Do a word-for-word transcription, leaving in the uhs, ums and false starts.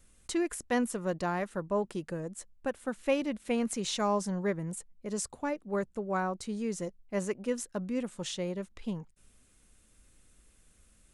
Too expensive a dye for bulky goods, but for faded fancy shawls and ribbons, it is quite worth the while to use it, as it gives a beautiful shade of pink.